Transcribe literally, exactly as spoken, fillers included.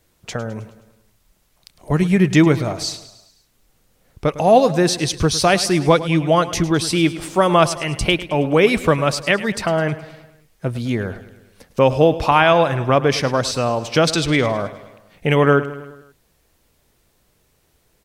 Turn. What are you to do with us? But all of this is precisely what you want to receive from us and take away from us every time of year. The whole pile and rubbish of ourselves, just as we are, in order